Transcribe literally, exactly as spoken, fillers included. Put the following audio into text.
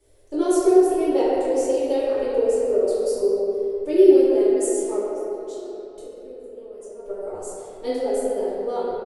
The Musgroves came back to receive their happy boys and girls from school, bringing with them Missus Harper's luncheon to improve the noise of upper cross and lessen that alone.